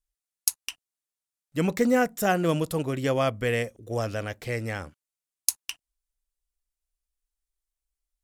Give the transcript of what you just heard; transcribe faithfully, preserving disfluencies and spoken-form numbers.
Jomo Kenyatta niwe mutongoria wa mbere gwathana Kenya.